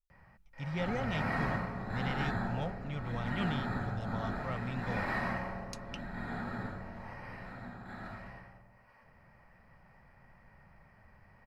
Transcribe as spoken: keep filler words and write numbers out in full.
Iria rĩa Naikuru nĩ rĩrĩ ngumo nĩ ũndũ wa nyoni mũthemba wa flamingo.